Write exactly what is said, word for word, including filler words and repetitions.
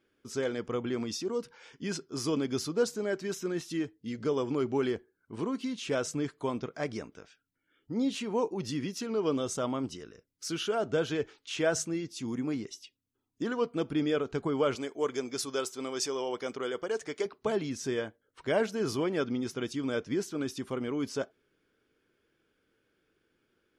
социальной проблемы сирот из зоны государственной ответственности и головной боли в руки частных контрагентов. Ничего удивительного на самом деле. В США даже частные тюрьмы есть. Или вот, например, такой важный орган государственного силового контроля порядка, как полиция. В каждой зоне административной ответственности формируется